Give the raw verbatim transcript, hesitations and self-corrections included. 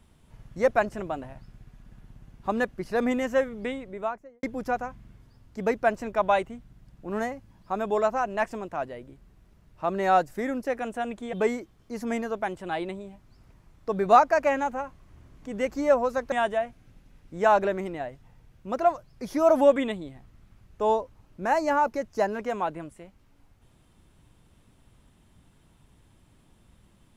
ये पेंशन बंद है। हमने पिछले महीने से भी विभाग से यही पूछा था कि भाई पेंशन कब आई थी, उन्होंने हमें बोला था नेक्स्ट मंथ आ जाएगी। हमने आज फिर उनसे कंसर्न किया, भाई इस महीने तो पेंशन आई नहीं है। तो विभाग का कहना था कि देखिए हो सकता है आ जाए या अगले महीने आए, मतलब श्योर वो भी नहीं है। तो मैं यहाँ आपके चैनल के माध्यम से